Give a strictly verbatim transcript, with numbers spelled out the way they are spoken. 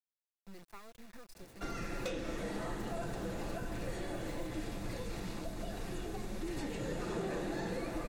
And then followed her hostess and